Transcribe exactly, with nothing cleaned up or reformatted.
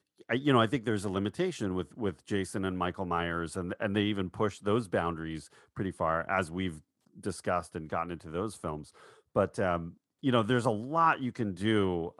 I, you know, I think there's a limitation with with Jason and Michael Myers, and and they even push those boundaries pretty far, as we've discussed and gotten into those films. But um, you know, there's a lot you can do